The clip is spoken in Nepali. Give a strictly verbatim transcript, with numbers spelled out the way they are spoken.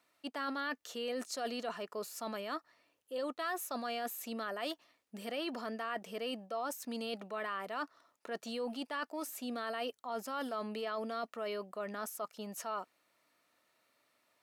अमेरिकामा खेल चलिरहेको समय एउटा समय सीमालाई धेरैभन्दा धेरै दस मिनेट बढाएर प्रतियोगिताको सीमालाई अझ लम्ब्याउन प्रयोग गर्न सकिन्छ।